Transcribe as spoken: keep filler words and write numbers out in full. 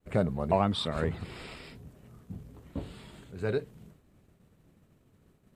kind of money. Oh, I'm sorry. Is that it?